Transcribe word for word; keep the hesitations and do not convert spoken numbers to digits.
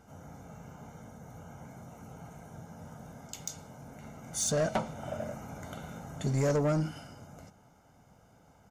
Set. Do the other one.